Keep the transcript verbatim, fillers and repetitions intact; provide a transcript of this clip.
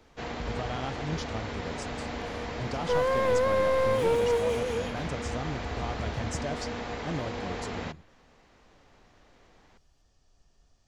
und war danach an den Strand gewechselt. Und da schaffte er es bei der Premiere der Sportart in Atlanta zusammen mit Partner Ken Steffes erneut Gold zu gewinnen.